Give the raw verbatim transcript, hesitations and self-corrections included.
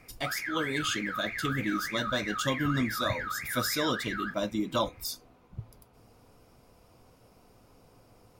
exploration of activities led by the children themselves, facilitated by the adults.